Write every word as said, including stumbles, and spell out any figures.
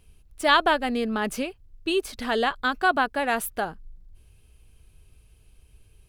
চা বাগানের মাঝে পিচঢালা আঁকাবাঁকা রাস্তা।